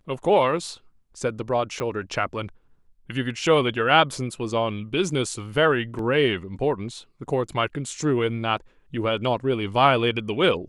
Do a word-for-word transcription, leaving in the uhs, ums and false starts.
"Of course," said the broad-shouldered chaplain, "if you could show that your absence was on business of very grave importance, the courts might construe in that you had not really violated the will.